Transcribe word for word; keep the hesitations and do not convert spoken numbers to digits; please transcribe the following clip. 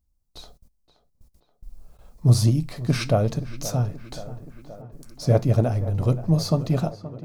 Musik gestaltet Zeit. Sie hat ihren eigenen Rhythmus und ihre